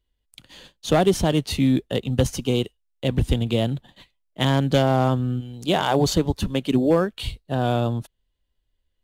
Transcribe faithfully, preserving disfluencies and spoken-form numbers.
So I decided to uh, investigate everything again, and um, yeah, I was able to make it work. Um,